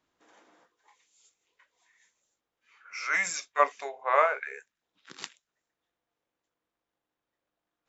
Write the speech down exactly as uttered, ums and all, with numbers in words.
жизнь в португалии